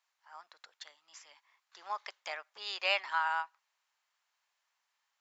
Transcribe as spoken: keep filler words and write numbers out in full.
I want to talk Chinese eh. Teamwork therapy then uh